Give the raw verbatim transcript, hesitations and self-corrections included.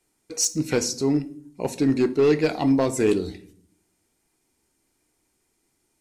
Festung auf dem Gebirge Amberseel.